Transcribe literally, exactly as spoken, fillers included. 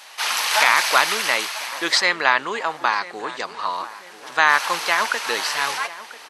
Cả quả núi này được xem là núi ông bà của dòng họ và con cháu các đời sau.